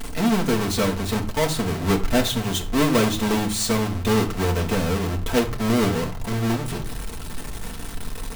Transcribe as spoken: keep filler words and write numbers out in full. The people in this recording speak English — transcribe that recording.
Any other result is impossible where passengers always leave some dirt where they go and take more on leaving.